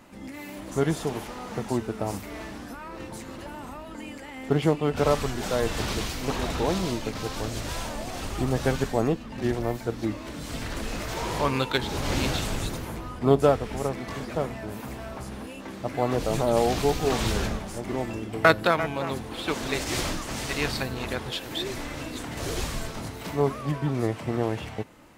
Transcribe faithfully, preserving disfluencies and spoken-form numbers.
нарисовать какой-то там. Причем твой корабль летает на Плутонии, как я понял. И на каждой планете тебе его надо добыть. Он на каждой планете есть. Ну да, только в разных местах. А планета, она ого-го, огромная. А там, ну, все, блядь, интерес, они рядышком все. Ну, дебильная хуйня вообще.